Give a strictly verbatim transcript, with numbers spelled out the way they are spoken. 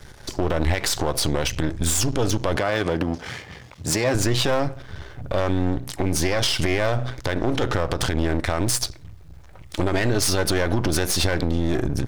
oder ein Hack Squat zum Beispiel. Super, super geil, weil du sehr sicher ähm, und sehr schwer deinen Unterkörper trainieren kannst. Und am Ende ist es halt so, ja gut, du setzt dich halt in die